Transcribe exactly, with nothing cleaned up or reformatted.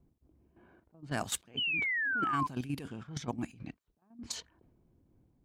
Vanzelfsprekend wordt een aantal liederen gezongen in het Spaans,